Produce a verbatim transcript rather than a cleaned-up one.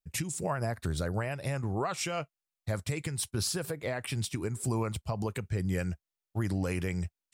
Two foreign actors, Iran and Russia, have taken specific actions to influence public opinion relating